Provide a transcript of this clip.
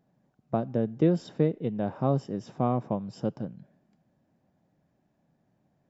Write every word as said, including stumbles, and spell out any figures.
but the deal's fate in the House is far from certain